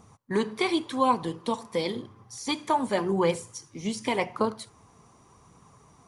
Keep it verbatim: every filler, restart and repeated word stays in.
Le territoire de Tortel s'étend vers l'ouest jusqu'à la côte.